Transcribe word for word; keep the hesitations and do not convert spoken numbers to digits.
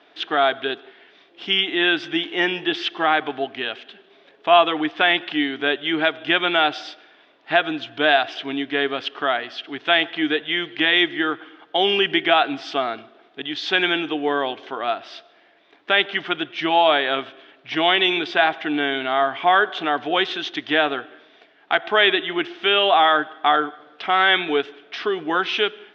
described it. He is the indescribable gift. Father, we thank you that you have given us heaven's best when you gave us Christ. We thank you that you gave your only begotten Son, that you sent him into the world for us. Thank you for the joy of joining this afternoon, our hearts and our voices together. I pray that you would fill our, our time with true worship,